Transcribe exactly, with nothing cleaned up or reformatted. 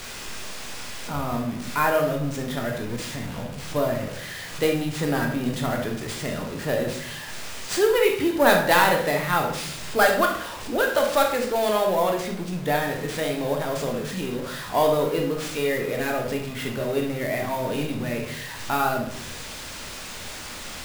Um, I don't know who's in charge of this channel, but they need to not be in charge of this channel because too many people have died at that house. Like, what what the fuck is going on with all these people who died at the same old house on this hill? Although it looks scary, and I don't think you should go in there at all anyway. Um,